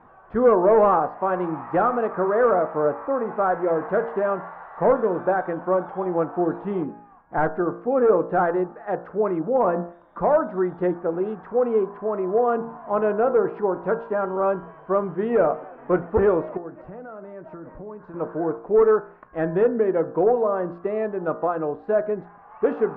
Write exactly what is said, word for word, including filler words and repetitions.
Tua Rojas finding Dominic Herrera for a thirty-five yard touchdown. Cardinals back in front twenty-one fourteen. After Foothill tied it at twenty-one, Cards retake the lead twenty-eight twenty-one on another short touchdown run from Villa. But Foothill scored ten unanswered points in the fourth quarter and then made a goal line stand in the final seconds. Bishop